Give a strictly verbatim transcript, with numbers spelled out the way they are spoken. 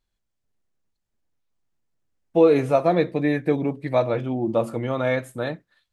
Pô, exatamente, poderia ter o grupo que vai atrás do, das caminhonetes, né?